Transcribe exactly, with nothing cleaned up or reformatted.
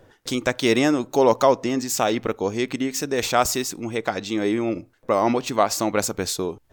Quem está querendo colocar o tênis e sair para correr, eu queria que você deixasse um recadinho aí, um, uma motivação para essa pessoa.